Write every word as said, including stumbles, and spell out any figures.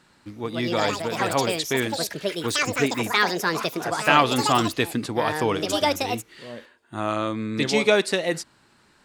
what, what you guys, but the whole experience was completely, was completely a thousand times different to what I thought. A thousand times different to what um, I thought it was. Did you go to? Ed- um, did you go to Ed?